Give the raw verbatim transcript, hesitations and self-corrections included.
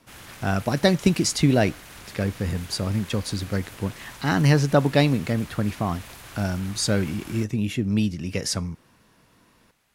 Uh, but I don't think it's too late to go for him. So I think Jota's a very good point. And he has a double game week, game week twenty-five. Um, so I think you should immediately get some